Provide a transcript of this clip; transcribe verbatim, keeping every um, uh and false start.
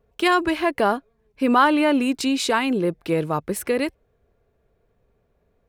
کیٛاہ بہٕ ہیٚکا ہِمالیا لیٖچی شاین لِپ کییر واپس کٔرِتھ؟